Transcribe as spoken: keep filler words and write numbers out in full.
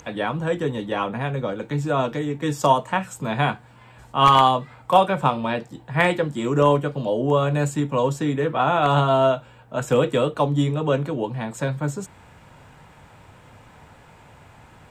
giảm thuế cho nhà giàu này ha, nó gọi là cái cái cái so tax này ha. À, có cái phần mà hai trăm triệu đô cho con mụ uh, Nancy Pelosi để bả uh, uh, sửa chữa công viên ở bên cái quận hạt San Francisco.